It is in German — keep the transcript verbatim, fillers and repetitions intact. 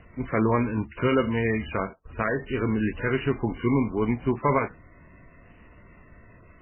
verloren in ptolemäischer Zeit ihre militärische Funktion und wurden zu Verwaltungszentren